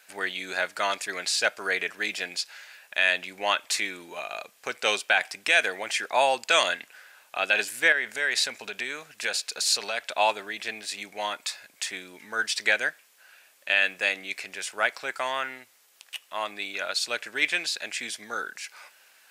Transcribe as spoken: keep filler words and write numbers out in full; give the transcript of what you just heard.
where you have gone through and separated regions and you want to uh, put those back together, once you're all done, uh, that is very, very simple to do. Just select all the regions you want to merge together, and then you can just right click on, on the uh, selected regions and choose Merge.